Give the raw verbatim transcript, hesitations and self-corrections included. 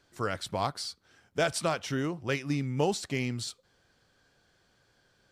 for Xbox. That's not true. Lately, most games